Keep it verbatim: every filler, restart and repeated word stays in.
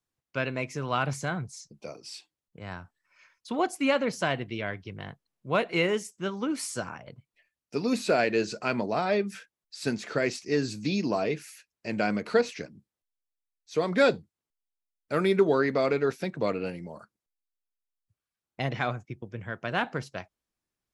but it makes it a lot of sense. It does. Yeah. So what's the other side of the argument? What is the loose side? The loose side is I'm alive since Christ is the life and I'm a Christian. So I'm good. I don't need to worry about it or think about it anymore. And how have people been hurt by that perspective?